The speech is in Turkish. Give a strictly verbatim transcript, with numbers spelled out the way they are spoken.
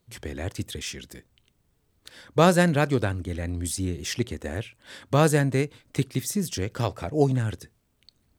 küpeler titreşirdi. Bazen radyodan gelen müziğe eşlik eder, bazen de teklifsizce kalkar oynardı.